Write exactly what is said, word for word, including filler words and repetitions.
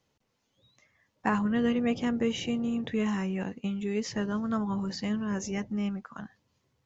بهونه داریم یکم بشینیم توی حیاط، اینجوری صدامون هم آقا حسین رو اذیت نمیکنه.